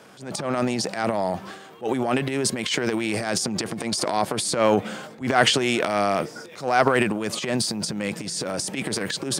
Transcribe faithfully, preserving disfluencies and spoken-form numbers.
The tone on these at all. What we want to do is make sure that we had some different things to offer. So we've actually uh, collaborated with Jensen to make these uh, speakers that are exclusive